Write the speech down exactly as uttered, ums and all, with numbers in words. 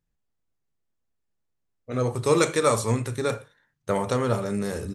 انا كنت اقول لك كده، اصلا انت كده انت معتمد على ان